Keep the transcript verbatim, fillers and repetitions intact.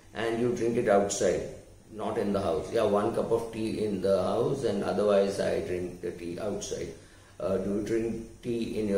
and you drink it outside, not in the house. Yeah, one cup of tea in the house, and otherwise I drink the tea outside. Uh, do you drink tea in your